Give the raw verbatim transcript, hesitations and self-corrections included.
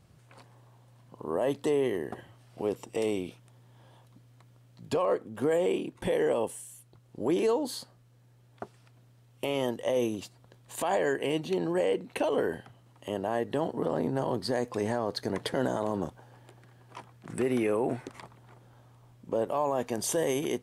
right there with a dark gray pair of wheels and a fire engine red color. And I don't really know exactly how it's going to turn out on the video, but all I can say, it